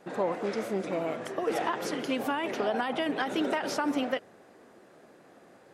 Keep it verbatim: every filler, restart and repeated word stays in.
Important, isn't it? Oh, it's absolutely vital, and I don't. I think that's something that